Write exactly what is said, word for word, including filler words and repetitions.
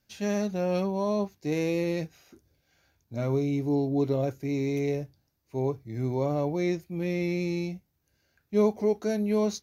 shadow of death. No evil would I fear, for you are with me. Your crook and your